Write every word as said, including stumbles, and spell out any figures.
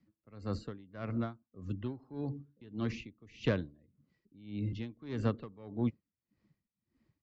praca solidarna w duchu jedności kościelnej. I dziękuję za to Bogu.